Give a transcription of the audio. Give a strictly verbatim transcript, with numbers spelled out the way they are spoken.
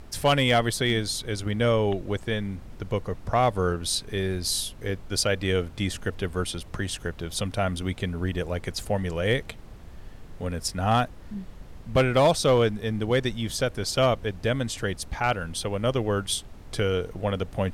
It's funny, obviously, as as we know within the book of Proverbs, is it this idea of descriptive versus prescriptive. Sometimes we can read it like it's formulaic when it's not. Mm. But it also, in, in the way that you've set this up, it demonstrates patterns. So in other words, to one of the points